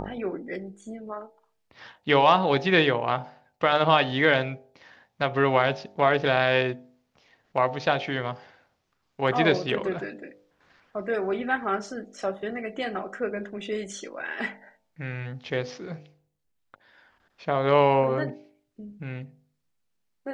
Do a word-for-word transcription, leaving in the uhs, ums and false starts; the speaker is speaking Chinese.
它有人机吗？有啊，我记得有啊，不然的话一个人那不是玩起玩起来玩不下去吗？我记得哦，对是有的。对对对，哦，对，我一般好像是小学那个电脑课跟同学一起玩。嗯，确实，小时哦，候，那嗯。嗯。